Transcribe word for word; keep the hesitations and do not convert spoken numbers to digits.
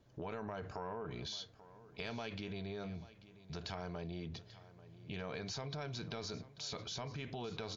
What are my priorities? Am I getting in the time I need? You know, and sometimes it doesn't, so, some people it doesn't